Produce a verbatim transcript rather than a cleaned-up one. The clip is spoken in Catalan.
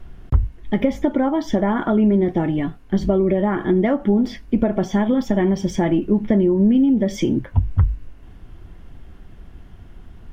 Aquesta prova serà eliminatòria, es valorarà en deu punts i per passar-la serà necessari obtenir un mínim de cinc.